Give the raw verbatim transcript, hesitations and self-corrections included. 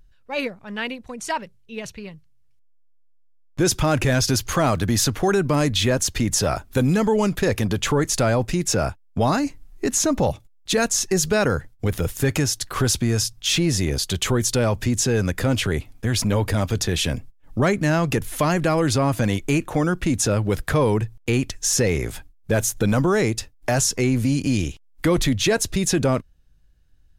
right here on ninety-eight point seven E S P N. This podcast is proud to be supported by Jets Pizza, the number one pick in Detroit-style pizza. Why? It's simple. Jets is better. With the thickest, crispiest, cheesiest Detroit-style pizza in the country, there's no competition. Right now, get five dollars off any eight-corner pizza with code eight save. That's the number eight, S A V E. Go to jets pizza dot com.